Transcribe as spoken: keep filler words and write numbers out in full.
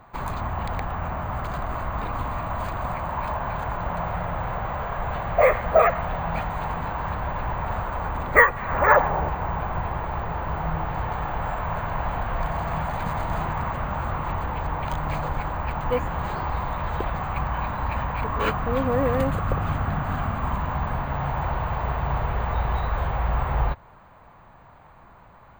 This. Hurry, hurry, hurry.